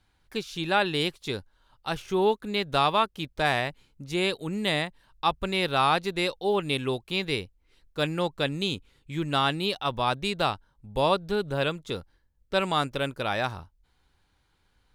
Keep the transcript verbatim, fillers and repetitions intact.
इक शिलालेख च, अशोक ने दा‌ह्‌वा कीता ऐ जे उ'न्नै अपने राज दे होरनें लोकें दे कन्नोकन्नी यूनानी अबादी दा बौद्ध धर्म च धर्मांतरण कराया हा।